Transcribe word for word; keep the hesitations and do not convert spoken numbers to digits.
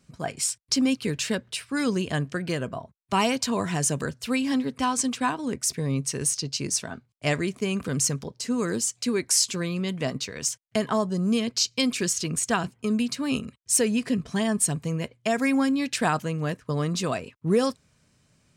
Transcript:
place to make your trip truly unforgettable. Viator has over three hundred thousand travel experiences to choose from. Everything from simple tours to extreme adventures and all the niche, interesting stuff in between. So you can plan something that everyone you're traveling with will enjoy. Real